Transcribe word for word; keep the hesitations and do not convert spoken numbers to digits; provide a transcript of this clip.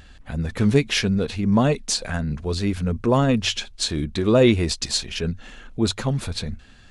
and the conviction that he might and was even obliged to delay his decision was comforting.